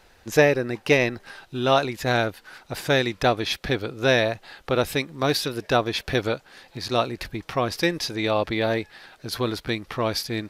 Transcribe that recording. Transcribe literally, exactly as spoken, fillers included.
Z, and again likely to have a fairly dovish pivot there, but I think most of the dovish pivot is likely to be priced into the R B A as well as being priced in